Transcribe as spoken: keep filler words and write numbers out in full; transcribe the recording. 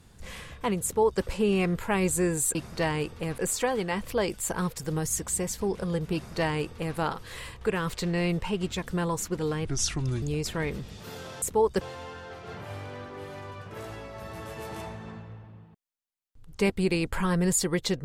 And in sport, the P M praises big day of Australian athletes after the most successful Olympic day ever. Good afternoon, Peggy Giacomellos with the latest from the newsroom. Sport, the Deputy Prime Minister Richard